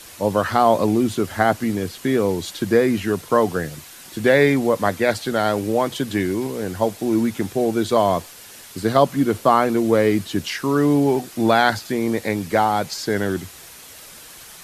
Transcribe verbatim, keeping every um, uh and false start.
over how elusive happiness feels, today's your program. Today, what my guest and I want to do, and hopefully we can pull this off, is to help you to find a way to true, lasting, and God-centered